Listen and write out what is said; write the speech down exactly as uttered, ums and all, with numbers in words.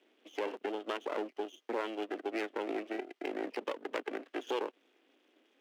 sea de los más altos randos del gobierno estadounidense en el Departamento de Tesoro.